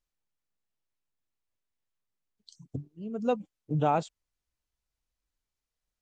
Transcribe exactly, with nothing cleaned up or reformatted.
नहीं मतलब राष्ट्र